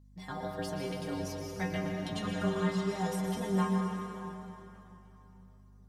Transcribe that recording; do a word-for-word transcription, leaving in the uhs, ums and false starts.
hell for somebody that kills pregnant women and children. Oh gosh, yes. I can imagine.